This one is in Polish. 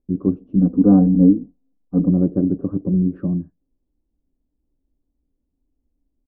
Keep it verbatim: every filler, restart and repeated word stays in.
wielkości naturalnej, albo nawet jakby trochę pomniejszone.